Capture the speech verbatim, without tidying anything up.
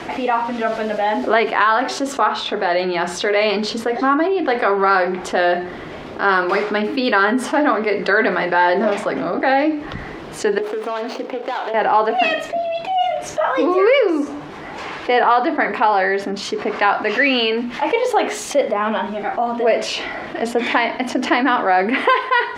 feet off and jump into bed. Like Alex just washed her bedding yesterday and she's like, Mom, I need like a rug to um, wipe my feet on so I don't get dirt in my bed. And I was like, okay. So this is the one she picked out. They had all different. Dance, baby, dance, belly dance. Woo! They had all different colors and she picked out the green. I could just like sit down on here all day. Which is a time, it's a timeout rug.